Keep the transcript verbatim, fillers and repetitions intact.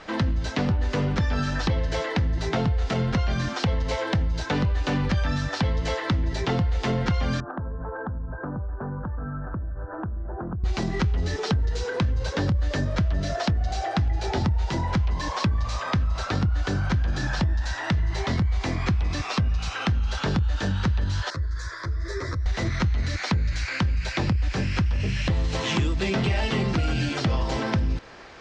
You've been getting